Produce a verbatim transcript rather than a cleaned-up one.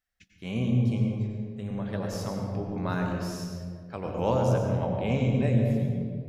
Quem, quem tem uma relação um pouco mais calorosa com alguém, né? Enfim,